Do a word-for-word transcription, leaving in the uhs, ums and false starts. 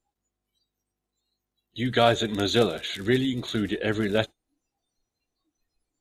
You guys at Mozilla should really include every letter